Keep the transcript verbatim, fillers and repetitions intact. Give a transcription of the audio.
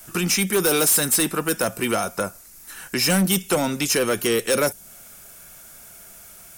principio dell'assenza di proprietà privata. Jean Guitton diceva che era